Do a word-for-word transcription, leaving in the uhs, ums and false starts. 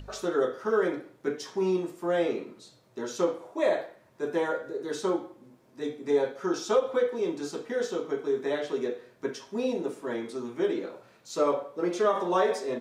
that are occurring between frames. They're so quick that they're they're so they they occur so quickly and disappear so quickly that they actually get between the frames of the video. So let me turn off the lights and